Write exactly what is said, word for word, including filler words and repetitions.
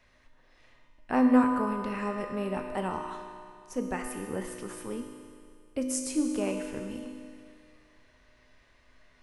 I'm not going to have it made up at all, said Bessie listlessly. It's too gay for me.